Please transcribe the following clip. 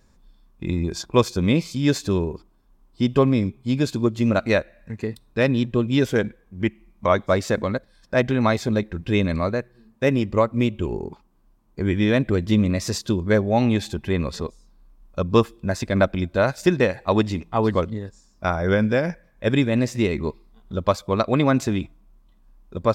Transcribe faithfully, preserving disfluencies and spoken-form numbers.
He is close to me. He used to, he told me, he used to go gym. Yeah. Okay. Then he told me, he also had a bit bicep on that. I told him I also like to train and all that. Then he brought me to, we went to a gym in S S two where Wong used to train also. Above Nasi Kandar Pelita. Still there, our gym. Our gym, yes. Uh, I went there. Every Wednesday I go. Lepas sekolah. Only once a week. Lepas